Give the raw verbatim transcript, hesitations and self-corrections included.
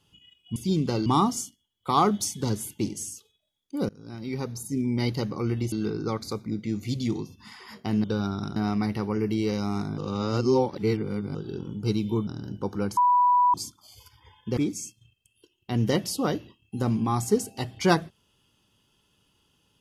Seen the mass curves the space. Well, uh, you have seen, might have already seen lots of YouTube videos, and uh, uh, might have already uh, uh, uh, very good uh, popular the space, and that's why the masses attract